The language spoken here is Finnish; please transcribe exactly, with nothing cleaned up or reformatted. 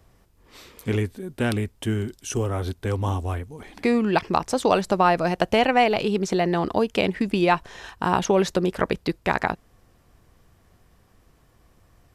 Eli tämä liittyy suoraan sitten jo mahavaivoihin? Kyllä, vatsasuolistovaivoihin. Että terveille ihmisille ne on oikein hyviä. Ää, suolistomikrobit tykkää käyttää